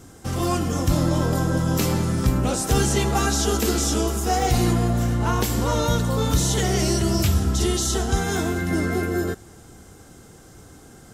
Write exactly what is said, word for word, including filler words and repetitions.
Oh, não. Nós dois embaixo do chuveiro, amor com cheiro de shampoo.